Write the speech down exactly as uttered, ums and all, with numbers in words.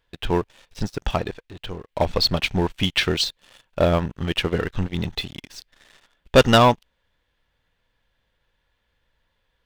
editor, since the PyDev editor offers much more features um, which are very convenient to use. But now